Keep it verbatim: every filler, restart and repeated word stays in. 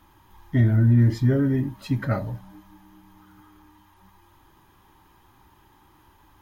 En la Universidad de Chicago.